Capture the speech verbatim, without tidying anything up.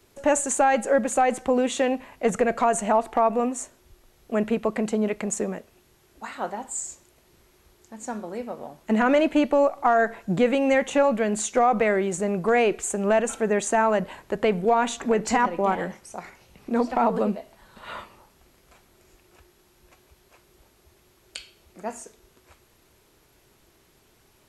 Pesticides, herbicides, pollution is going to cause health problems when people continue to consume it. Wow, that's, that's unbelievable. And how many people are giving their children strawberries and grapes and lettuce for their salad that they've washed with tap water? Sorry. No problem. That's,